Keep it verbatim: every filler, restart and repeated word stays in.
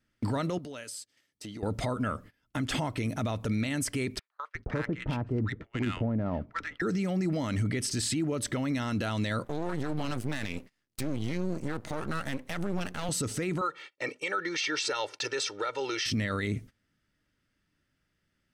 Grundle Bliss to your partner. I'm talking about the Manscaped Perfect, Perfect Package, Package three point oh. Whether you're the only one who gets to see what's going on down there or you're one of many, do you, your partner, and everyone else a favor and introduce yourself to this revolutionary